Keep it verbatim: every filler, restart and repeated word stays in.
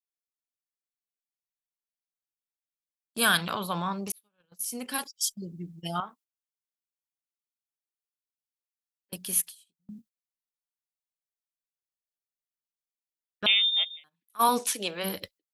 Yani, o zaman bir sorarız. Şimdi kaç kişiyiz biz ya? sekiz kişi. altı gibi